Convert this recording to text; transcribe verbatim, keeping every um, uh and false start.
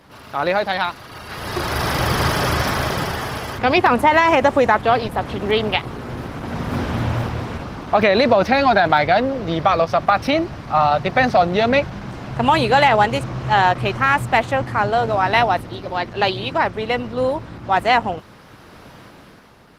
嗱，你可以睇下。咁呢堂車咧，係都配搭咗二十寸 rim 嘅。OK， 呢部車我哋係賣緊二百六十八千，啊 ，depends on year make。咁我如果你係揾啲誒其他 special colour 嘅話咧，或者或例如呢個係 brilliant blue 或者係紅。